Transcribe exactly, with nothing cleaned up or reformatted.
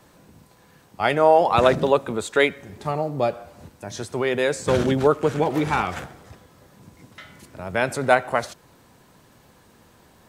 I know I like the look of a straight tunnel, but that's just the way it is, so we work with what we have. And I've answered that question.